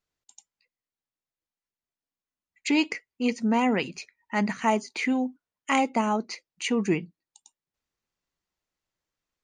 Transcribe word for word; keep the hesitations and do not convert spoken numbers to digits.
Drake is married and has two adult children.